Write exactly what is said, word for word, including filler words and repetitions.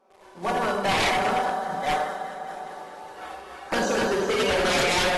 One of them